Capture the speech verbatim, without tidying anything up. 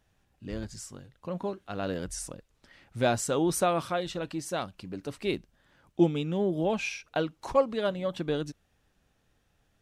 לארץ ישראל. קודם כל, עלה לארץ ישראל. ועשהו שר החיל של הקיסר, קיבל תפקיד. ומינו ראש על כל בירניות שבארץ ישראל.